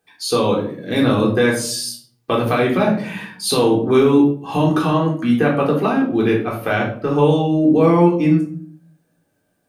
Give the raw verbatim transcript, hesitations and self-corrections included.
So, you know, that's butterfly effect. So, will Hong Kong be that butterfly? Would it affect the whole world in